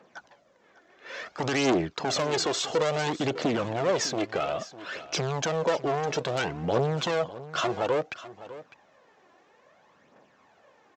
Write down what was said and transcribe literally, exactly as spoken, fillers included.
그들이 토성에서 소란을 일으킬 염려가 있으니까 중전과 옹주 등을 먼저 강화로